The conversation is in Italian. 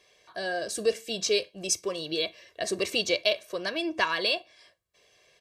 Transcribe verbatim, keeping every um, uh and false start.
uh, superficie disponibile. La superficie è fondamentale